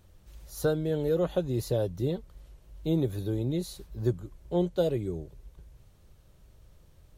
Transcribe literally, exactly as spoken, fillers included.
Sami iruḥ ad yesɛeddi inebduyen-is deg Ontario.